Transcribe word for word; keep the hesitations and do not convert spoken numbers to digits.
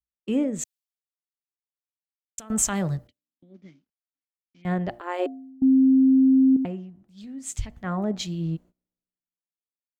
is on silent all day. And I I use technology